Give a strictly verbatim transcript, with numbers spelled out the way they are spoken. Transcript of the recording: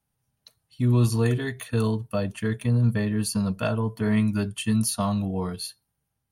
He was later killed by Jurchen invaders in a battle during the Jin Song Wars.